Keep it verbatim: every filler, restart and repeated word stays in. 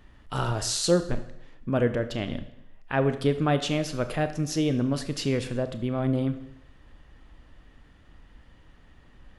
"Ah, a serpent," muttered D'Artagnan. "I would give my chance of a captaincy in the Musketeers for that to be my name."